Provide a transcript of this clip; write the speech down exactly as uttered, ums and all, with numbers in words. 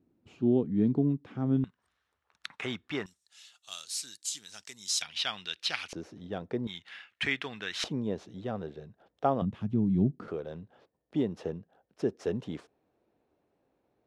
说员工他们可以变，呃，是基本上跟你想象的价值是一样，跟你推动的信念是一样的人，当然他就有可能变成这整体